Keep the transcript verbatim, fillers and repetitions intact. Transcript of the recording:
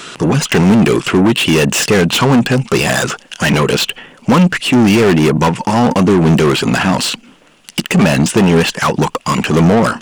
The western window through which he had stared so intently has, I noticed, one peculiarity above all other windows in the house. It commands the nearest outlook onto the moor.